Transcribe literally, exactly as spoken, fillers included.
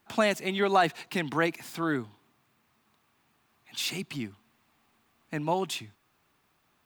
plants in your life can break through and shape you and mold you.